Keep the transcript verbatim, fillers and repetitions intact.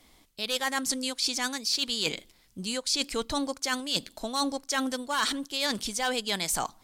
에릭 아담스 뉴욕시장은 십이일 뉴욕시 교통국장 및 공원국장 등과 함께 연 기자회견에서